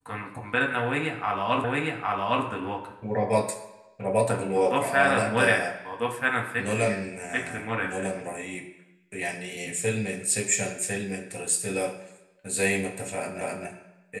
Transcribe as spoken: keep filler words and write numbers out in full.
كان قنبله نوويه على ارض نوويه على ارض الواقع. وربطها ربطها الموضوع بالواقع. اه فعلا لا مرعب، ده الموضوع فعلا فكر نولان فكر مرعب نولان فعلا. رهيب. يعني فيلم انسبشن، فيلم انترستيلر، زي ما اتفقنا